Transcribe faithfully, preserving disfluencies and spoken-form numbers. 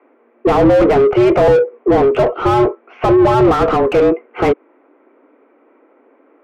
有冇人知道黃竹坑深灣碼頭徑係